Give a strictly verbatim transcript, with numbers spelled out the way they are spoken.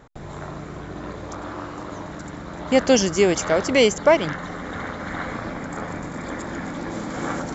я тоже девочка а у тебя есть парень